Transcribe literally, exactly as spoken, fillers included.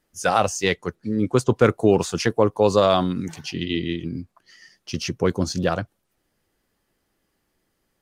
ecco, in questo percorso c'è qualcosa che ci, ci, ci puoi consigliare?